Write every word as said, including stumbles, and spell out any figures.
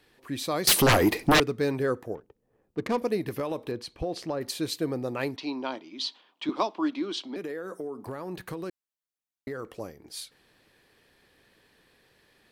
precise flight near the Bend Airport. The company developed its Pulse Light system in the nineteen nineties to help reduce mid-air or ground collision airplanes.